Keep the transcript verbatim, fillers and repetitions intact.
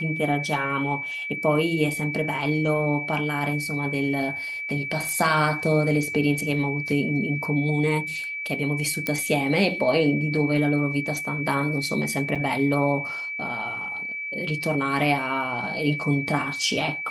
interagiamo e poi è sempre bello parlare, insomma, del, del passato, delle esperienze che abbiamo avuto in, in comune, che abbiamo vissuto assieme e poi di dove la loro vita sta andando. Insomma, è sempre bello, eh, ritornare a rincontrarci, ecco.